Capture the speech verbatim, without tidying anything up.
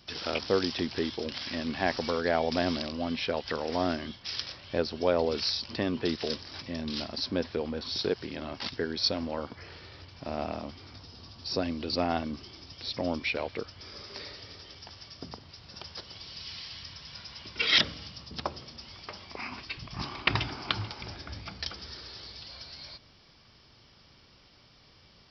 uh, thirty-two people in Hackleburg, Alabama in one shelter alone, as well as ten people in uh, Smithville, Mississippi in a very similar, uh, same design storm shelter.